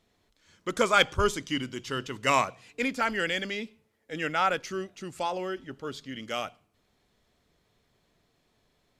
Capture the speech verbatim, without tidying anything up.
because I persecuted the church of God. Anytime you're an enemy and you're not a true, true follower, you're persecuting God.